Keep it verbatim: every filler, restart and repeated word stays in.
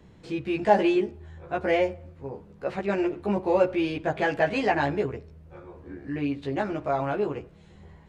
Si pi cadril, après, facciamo come co, e pi perché al cadril non ha a veure. Lui sognava non parla a veure.